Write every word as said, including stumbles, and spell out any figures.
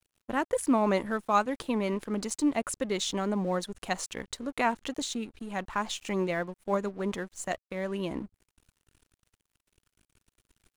But at this moment her father came in from a distant expedition on the moors with Kester, to look after the sheep he had pasturing there before the winter set fairly in.